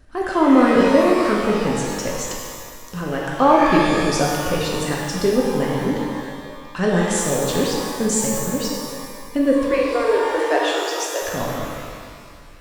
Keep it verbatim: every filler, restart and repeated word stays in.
I call mine a very comprehensive taste. I like all people whose occupations have to do with land. I like soldiers and sailors, and the three learned professions, as they call them.